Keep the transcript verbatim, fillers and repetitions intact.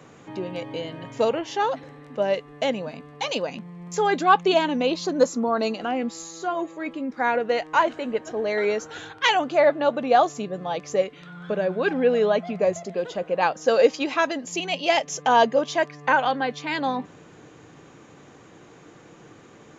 doing it in Photoshop, but anyway, anyway. So I dropped the animation this morning and I am so freaking proud of it. I think it's hilarious. I don't care if nobody else even likes it, but I would really like you guys to go check it out. So if you haven't seen it yet, uh, go check out on my channel.